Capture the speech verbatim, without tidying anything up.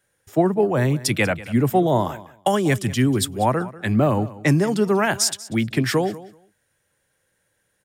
Affordable way to get a beautiful lawn. All you have to do is water and mow, and they'll do the rest. Weed control,